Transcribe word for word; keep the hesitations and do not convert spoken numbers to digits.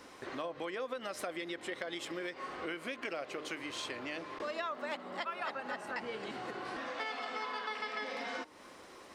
No bojowe nastawienie, przyjechaliśmy wygrać oczywiście, nie? Bojowe, bojowe nastawienie.